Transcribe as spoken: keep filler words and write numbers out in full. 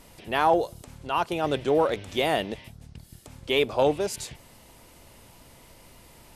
Now knocking on the door again, Gabe Hovest.